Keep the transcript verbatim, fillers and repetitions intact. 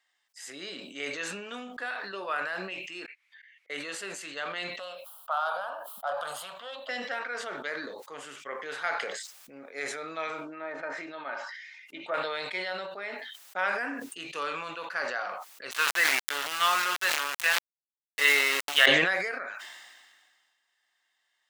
Sí, y ellos nunca lo van a admitir. Ellos sencillamente pagan, al principio intentan resolverlo con sus propios hackers, eso no, no es así nomás. Y cuando ven que ya no pueden, pagan y todo el mundo callado. Estos delitos no los denuncian eh, y hay una guerra.